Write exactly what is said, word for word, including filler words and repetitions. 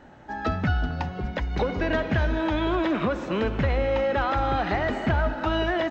कुदरतन हुस्न तेरा है सब